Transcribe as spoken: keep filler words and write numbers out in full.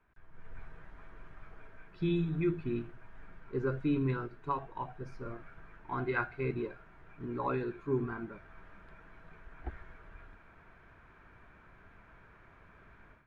Kei-Yuki is a female top officer on the "Acadia" and loyal crew member.